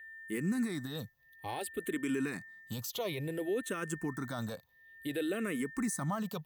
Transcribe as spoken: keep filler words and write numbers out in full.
என்னங்க இது? ஆஸ்பத்திரி பில்லுல எக்ஸ்ட்ரா என்னென்னவோ சார்ஜ் போட்டிருக்காங்க. இதெல்லாம் நான் எப்படி சமாளிக்க